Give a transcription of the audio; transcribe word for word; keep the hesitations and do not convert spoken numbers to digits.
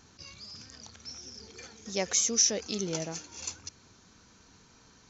я ксюша и лера